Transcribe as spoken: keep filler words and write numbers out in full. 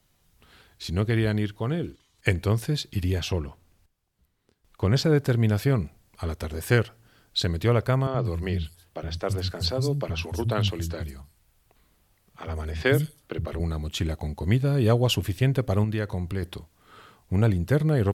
Si no querían ir con él, entonces iría solo. Con esa determinación, al atardecer, se metió a la cama a dormir, para estar descansado para su ruta en solitario. Al amanecer, preparó una mochila con comida y agua suficiente para un día completo, una linterna y ropa